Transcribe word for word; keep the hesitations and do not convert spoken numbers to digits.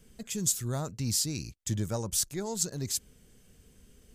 Actions throughout D C to develop skills and experience.